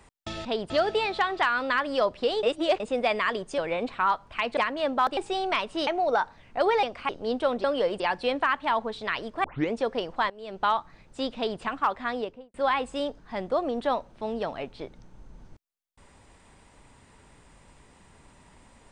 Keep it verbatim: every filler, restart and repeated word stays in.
嘿，油电双涨，哪里有便宜店，现在哪里就有人潮。台中夹面包店新买气开幕了，而为了开，民众中有一只要捐发票或是拿一块元就可以换面包，既可以抢好康，也可以做爱心，很多民众蜂拥而至。